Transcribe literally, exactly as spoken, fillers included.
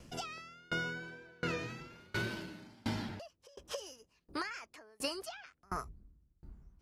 まあ当然じゃ。